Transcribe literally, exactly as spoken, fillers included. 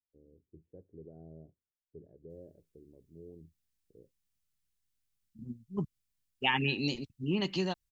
في الشكل بقى، في الاداء، في المضمون. بالظبط. يعني ن- نخلينا كده